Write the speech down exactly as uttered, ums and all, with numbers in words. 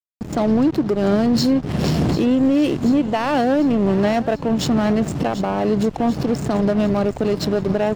muito grande e me, me dá ânimo, né, para continuar nesse trabalho de construção da memória coletiva do Brasil.